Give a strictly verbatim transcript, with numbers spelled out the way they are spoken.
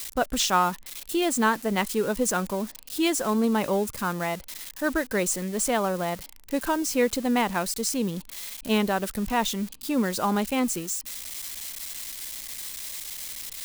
But pshaw, he is not the nephew of his uncle, he is only my old comrade, Herbert Grayson, the sailor lad, who comes here to the madhouse to see me, and, out of compassion, humours all my fancies.